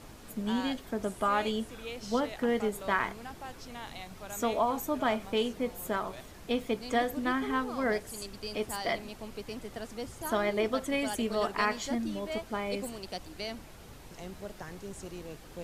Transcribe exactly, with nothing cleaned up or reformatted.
needed for the body, what good is that? So also by faith itself, if it does not have works, it's dead. So I label today's Devo Action Multiplies.